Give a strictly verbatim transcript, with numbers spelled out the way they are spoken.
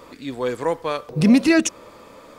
Димитрия